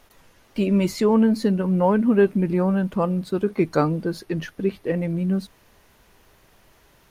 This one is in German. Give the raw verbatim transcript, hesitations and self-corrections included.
Die Emissionen sind um neunhundert Millionen Tonnen zurückgegangen, das entspricht einem Minus